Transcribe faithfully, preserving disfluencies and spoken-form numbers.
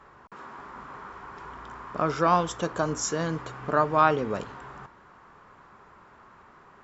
пожалуйста концерт проваливай